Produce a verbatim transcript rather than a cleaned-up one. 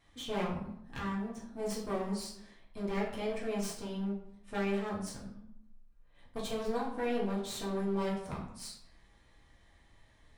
young, and, I suppose, in their country esteemed very handsome. But she was not very much so in my thoughts.